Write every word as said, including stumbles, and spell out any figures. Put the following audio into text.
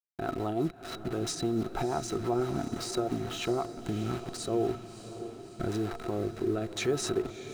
At length there seemed to pass a violent and sudden shock through my soul, as if of electricity.